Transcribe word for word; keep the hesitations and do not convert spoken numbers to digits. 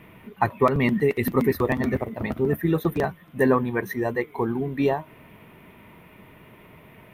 Actualmente es profesora en el Departamento de Filosofía de la Universidad de Columbia.